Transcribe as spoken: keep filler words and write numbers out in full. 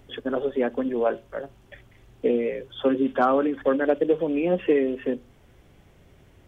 de la sociedad conyugal, ¿verdad? Eh, solicitado el informe de la telefonía, se, se